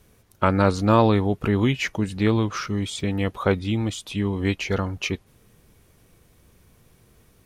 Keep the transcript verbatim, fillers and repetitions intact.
Она знала его привычку, сделавшуюся необходимостью вечером читать.